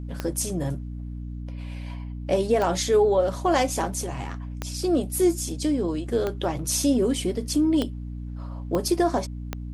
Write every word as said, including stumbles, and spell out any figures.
和技能。哎，叶老师，我后来想起来啊，其实你自己就有一个短期游学的经历，我记得好像